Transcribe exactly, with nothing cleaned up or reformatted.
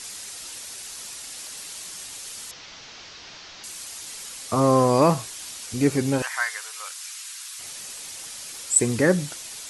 اه، جه في دماغي حاجة دلوقتي. سنجاب.